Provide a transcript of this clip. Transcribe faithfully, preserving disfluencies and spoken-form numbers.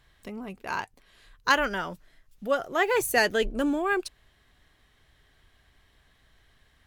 Thing like that. I don't know. Well, like I said, like the more I'm... T-